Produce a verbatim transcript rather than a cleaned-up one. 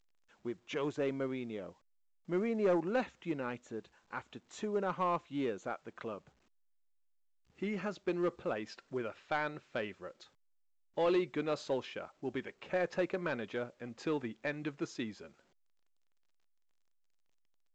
with Jose Mourinho. Mourinho left United after two and a half years at the club. He has been replaced with a fan favourite. Ole Gunnar Solskjaer will be the caretaker manager until the end of the season.